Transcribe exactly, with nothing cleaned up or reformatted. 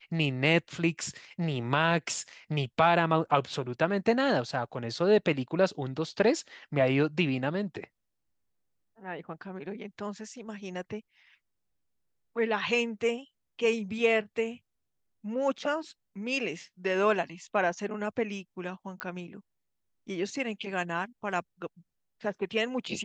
ni Netflix, ni Max, ni Paramount, absolutamente nada. O sea, con eso de películas uno, dos, tres me ha ido divinamente. Ay, Juan Camilo, y entonces imagínate, pues la gente que invierte muchos miles de dólares para hacer una película, Juan Camilo, y ellos tienen que ganar para, g- o sea, es que tienen muchísimo